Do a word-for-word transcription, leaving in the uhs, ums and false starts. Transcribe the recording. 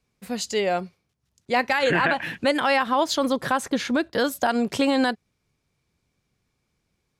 Verstehe. Ja, geil. Aber wenn euer Haus schon so krass geschmückt ist, dann klingeln natürlich